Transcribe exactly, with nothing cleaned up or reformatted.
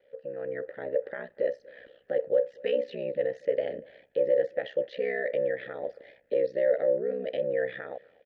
working on your private practice. Like, what space are you going to sit in? Is it a special chair in your house? Is there a room in your house?